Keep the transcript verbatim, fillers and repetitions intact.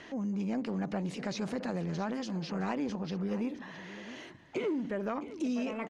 un, diríem que una planificació feta de les hores, uns horaris, o com se volia dir, perdó, i